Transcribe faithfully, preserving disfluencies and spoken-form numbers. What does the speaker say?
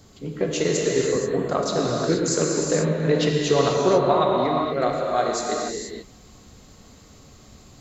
fiindcă ce este de făcut astfel încât să-l putem recepționa, probabil, în rafinare respectiv.